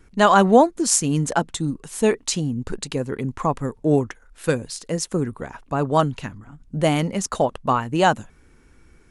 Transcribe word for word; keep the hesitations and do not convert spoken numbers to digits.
Now I want the scenes up to thirteen put together in proper order, first as photographed by one camera, then as caught by the other.